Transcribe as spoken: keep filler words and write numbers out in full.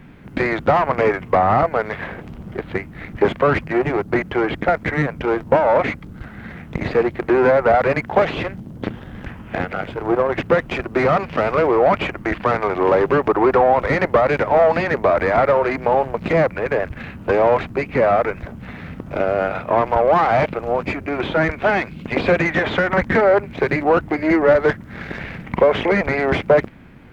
He's dominated by them, and it's the, his first duty would be to his country and to his boss. He said he could do that without any question. And I said, we don't expect you to be unfriendly. We want you to be friendly to labor, but we don't want anybody to own anybody. I don't even own my cabinet, and they all speak out and uh, are my wife, and won't you do the same thing? He said he just certainly could. Said he'd work with you rather closely, and he respected